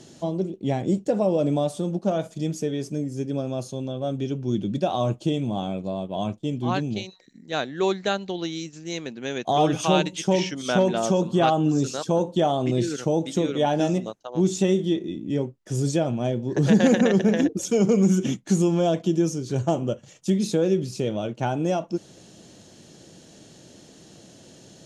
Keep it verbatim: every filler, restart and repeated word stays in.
zamandır yani ilk defa bu animasyonu bu kadar film seviyesinde izlediğim animasyonlardan biri buydu. Bir de Arcane vardı abi. Arcane duydun mu? Arcane ya LoL'den dolayı izleyemedim. Evet, LoL Abi çok harici çok düşünmem çok çok lazım. yanlış, Haklısın ama çok yanlış, biliyorum, çok çok biliyorum. yani hani Kızma, bu tamam. şey gi- yok kızacağım. Hayır bu kızılmayı hak ediyorsun şu anda. Çünkü şöyle bir şey var. Kendi yaptığı